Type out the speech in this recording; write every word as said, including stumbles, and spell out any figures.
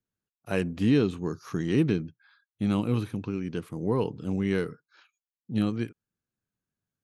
ideas were created, you know, it was a completely different world. And we are, you know, the,